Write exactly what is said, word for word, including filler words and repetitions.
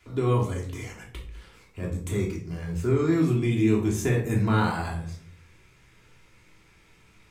I was like, damn it. Had to take it, man. So it was a mediocre set in my eyes.